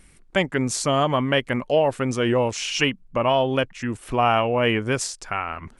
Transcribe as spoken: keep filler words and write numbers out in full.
Thinking some of making orphans of your sheep, but I'll let you fly away this time.